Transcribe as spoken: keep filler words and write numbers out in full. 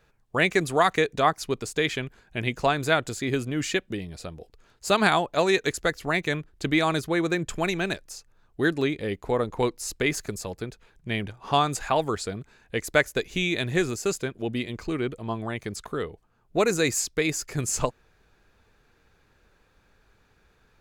Rankin's rocket docks with the station, and he climbs out to see his new ship being assembled. Somehow, Elliot expects Rankin to be on his way within twenty minutes. Weirdly, a quote-unquote space consultant named Hans Halverson expects that he and his assistant will be included among Rankin's crew. What is a space consultant?